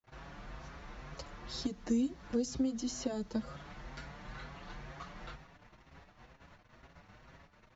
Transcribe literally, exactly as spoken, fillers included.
хиты восьмидесятых